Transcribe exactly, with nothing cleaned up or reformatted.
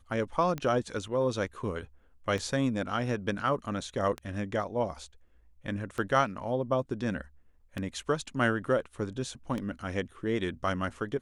I apologized as well as I could by saying that I had been out on a scout and had got lost, and had forgotten all about the dinner, and expressed my regret for the disappointment I had created by my forgetfulness.